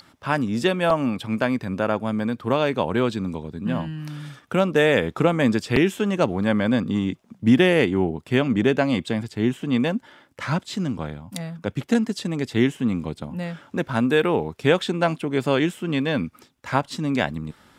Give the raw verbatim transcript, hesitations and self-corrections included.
반 이재명 정당이 된다라고 하면은 돌아가기가 어려워지는 거거든요. 음. 그런데 그러면 이제 제일 순위가 뭐냐면은 이 미래 요 개혁 미래당의 입장에서 제일 순위는 다 합치는 거예요. 네. 그러니까 빅텐트 치는 게 제일 순위인 거죠. 네. 근데 반대로 개혁신당 쪽에서 일 순위는 다 합치는 게 아닙니다.